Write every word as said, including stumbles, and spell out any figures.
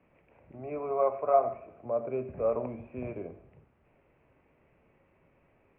милый во франксе смотреть вторую серию.